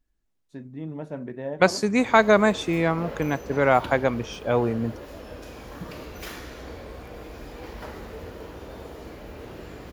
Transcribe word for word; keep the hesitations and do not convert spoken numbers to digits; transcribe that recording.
بس اديني مثلا بداية بس خلاص. دي حاجة ماشي يعني، ممكن نعتبرها حاجة مش قوي ان انت